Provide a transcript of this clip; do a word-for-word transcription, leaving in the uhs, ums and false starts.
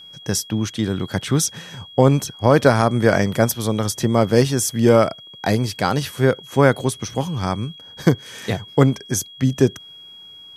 des Du-Stile Lukacius. Und heute haben wir ein ganz besonderes Thema, welches wir eigentlich gar nicht vorher groß besprochen haben. Ja. Und es bietet